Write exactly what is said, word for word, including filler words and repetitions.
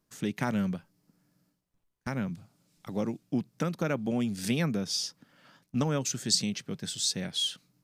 Eu falei, caramba. Caramba. Agora, o, o tanto que eu era bom em vendas não é o suficiente para eu ter sucesso.